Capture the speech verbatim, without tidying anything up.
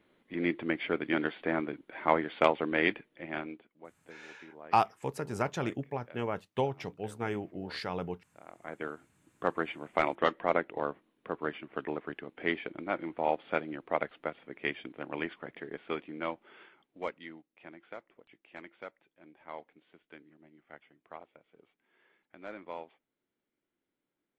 you need to make sure that you understand that how your cells are made and what they will be like. A v podstate začali uplatňovať to, čo poznajú už, alebo either preparation for final drug product or preparation for delivery to a patient, and that involves setting your product specifications and release criteria so that you know what you can accept, what you can accept, and how consistent your manufacturing process is. And that involves